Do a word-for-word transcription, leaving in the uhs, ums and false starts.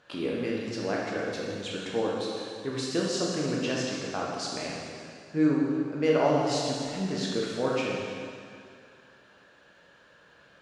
Gia bit his electrodes and his retorts. There was still something majestic about this man, who, amid all his stupendous good fortune,